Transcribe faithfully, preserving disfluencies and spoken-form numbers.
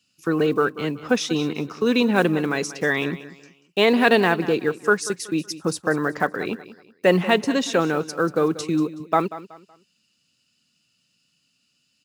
for labor in pushing, including how to minimize tearing and how to navigate your first six weeks postpartum recovery, then head to the show notes or go to bump